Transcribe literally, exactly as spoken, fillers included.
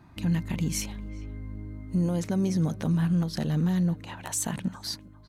que una caricia. No es lo mismo tomarnos de la mano que abrazarnos.